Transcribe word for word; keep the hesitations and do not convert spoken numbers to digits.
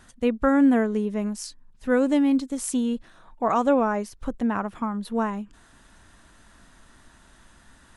they burn their leavings, throw them into the sea, or otherwise put them out of harm's way.